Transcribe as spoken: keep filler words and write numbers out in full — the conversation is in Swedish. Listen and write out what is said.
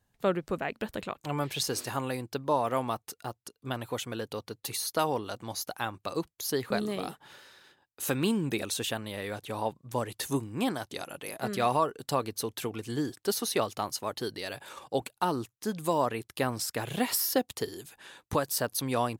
var du på väg, berätta klart. Ja men precis, det handlar ju inte bara om att, att människor som är lite åt det tysta hållet måste ampa upp sig själva. Nej. För min del så känner jag ju att jag har varit tvungen att göra det. Mm. Att jag har tagit så otroligt lite socialt ansvar tidigare och alltid varit ganska receptiv på ett sätt som jag